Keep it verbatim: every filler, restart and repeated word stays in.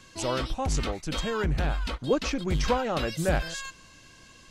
are impossible to tear in half. What should we try on it next?